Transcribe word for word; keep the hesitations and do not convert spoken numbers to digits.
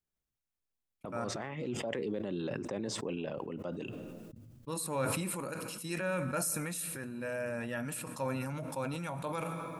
طب هو صحيح ايه الفرق بين ال- التنس وال- والبادل؟ بص، هو في فروقات كتيرة بس مش في ال يعني مش في القوانين. هم القوانين يعتبر